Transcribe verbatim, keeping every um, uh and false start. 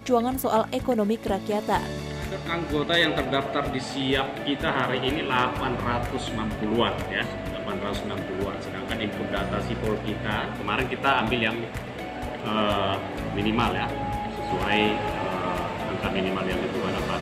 perjuangan soal ekonomi kerakyatan. Anggota yang terdaftar di SIAP kita hari ini delapan ratus enam puluhan ya, delapan ratus enam puluhan. Sedangkan input data sipol kita kemarin kita ambil yang uh, minimal ya, sesuai uh, angka minimal yang ditentukan.